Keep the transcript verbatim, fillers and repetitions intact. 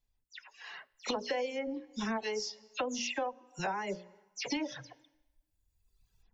Blodeuyn, Mharydd, Dawnsio, Ddaer, Cnicht.